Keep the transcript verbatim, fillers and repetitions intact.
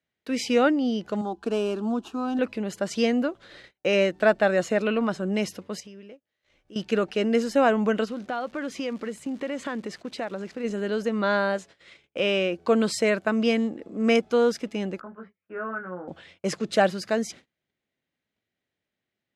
intuición y como creer mucho en lo que uno está haciendo, eh, tratar de hacerlo lo más honesto posible. Y creo que en eso se va a dar un buen resultado, pero siempre es interesante escuchar las experiencias de los demás, eh, conocer también métodos que tienen de composición o escuchar sus canciones.